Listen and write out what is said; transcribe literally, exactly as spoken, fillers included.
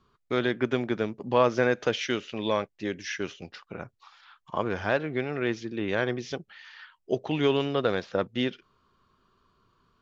Böyle gıdım gıdım. Bazene taşıyorsun, lang diye düşüyorsun çukura. Abi her günün rezilliği. Yani bizim okul yolunda da mesela bir